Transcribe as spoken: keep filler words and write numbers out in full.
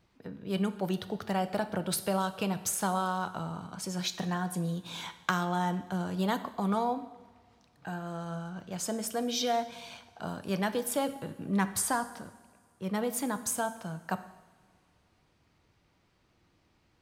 jednu povídku, která je teda pro dospěláky, napsala uh, asi za čtrnáct dní, ale uh, jinak ono, uh, já si myslím, že uh, jedna věc je napsat, jedna věc je napsat kap